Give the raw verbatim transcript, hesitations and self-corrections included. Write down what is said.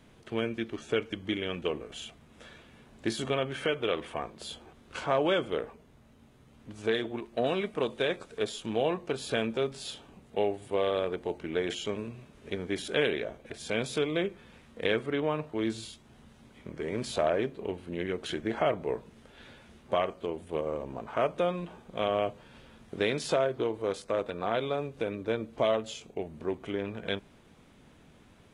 twenty to thirty billion dollars. This is going to be federal funds. However, they will only protect a small percentage of uh, the population in this area. Essentially, everyone who is in the inside of New York City Harbor, part of uh, Manhattan, uh, the inside of uh, Staten Island, and then parts of Brooklyn and